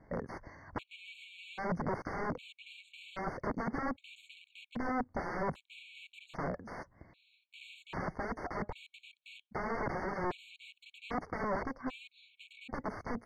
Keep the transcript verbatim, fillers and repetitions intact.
Efforts are